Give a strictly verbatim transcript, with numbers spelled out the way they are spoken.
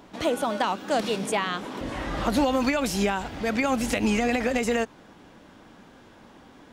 配送到各店家。好处我们不用洗啊，也不用去整理那个那个那些的。